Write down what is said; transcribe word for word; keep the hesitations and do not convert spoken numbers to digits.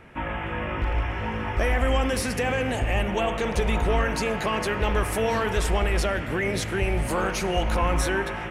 Hey everyone, this is Devin, and welcome to the Quarantine Concert number four. This one is our green screen virtual concert.